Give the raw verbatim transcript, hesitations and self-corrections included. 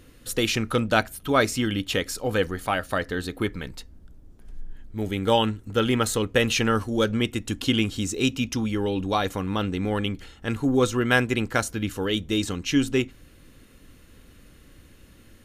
station conducts twice yearly checks of every firefighter's equipment. Moving on, the Limassol pensioner who admitted to killing his eighty-two-year-old wife on Monday morning and who was remanded in custody for eight days on Tuesday